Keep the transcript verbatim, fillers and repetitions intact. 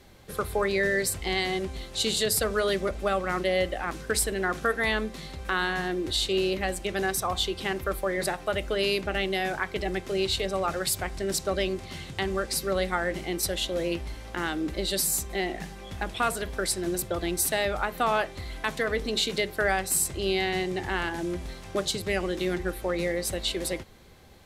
For four years, and she's just a really well-rounded um, person in our program. Um, she has given us all she can for four years athletically, but I know academically she has a lot of respect in this building and works really hard, and socially um, is just a, a positive person in this building. So I thought after everything she did for us and um, what she's been able to do in her four years that she was a